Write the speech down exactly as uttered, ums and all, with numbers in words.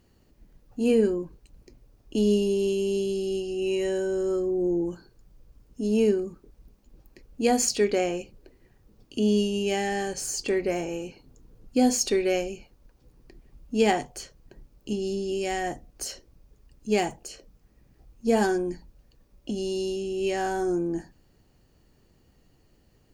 You, you, you. Yesterday, yesterday, yesterday. Yet, yet, yet. Young, young.